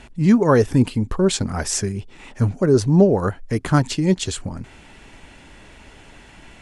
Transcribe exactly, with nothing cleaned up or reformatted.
You are a thinking person, I see, and what is more, a conscientious one.